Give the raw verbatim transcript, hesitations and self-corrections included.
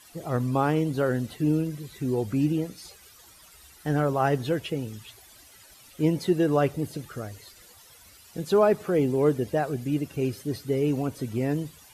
Our minds are in tuned to obedience, and our lives are changed into the likeness of Christ. And so I pray, Lord, that that would be the case this day once again